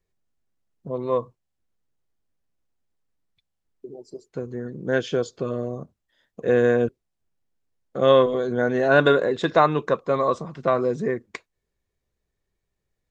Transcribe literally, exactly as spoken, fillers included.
والله. خلاص يا اسطى، يعني ماشي يا اسطى. اه. آه، يعني انا ب- شلت عنه الكابتنه اصلا، حطيت على زيك.